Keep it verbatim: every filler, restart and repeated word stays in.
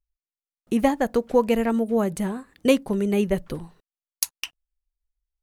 ithathatũ kuongerera mũgwanja nĩ ikũmi na ithatũ.